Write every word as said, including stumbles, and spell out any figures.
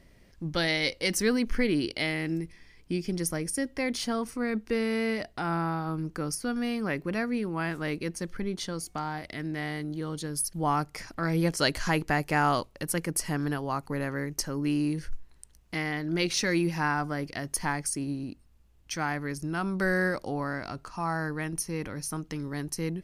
but it's really pretty, and you can just like sit there, chill for a bit, um, go swimming, like whatever you want. Like it's a pretty chill spot, and then you'll just walk, or you have to like hike back out. It's like a ten minute walk, whatever, to leave. And make sure you have like a taxi driver's number or a car rented or something rented